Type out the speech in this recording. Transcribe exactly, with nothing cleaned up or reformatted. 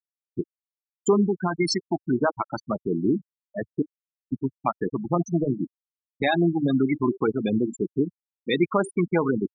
쫀득하게 식폭풀이자 바카스마 젤리, 에스티 기프스파크에서 무선 충전기, 대한민국 면도기 도르코에서 면도기 세트, 메디컬 스킨케어 브랜드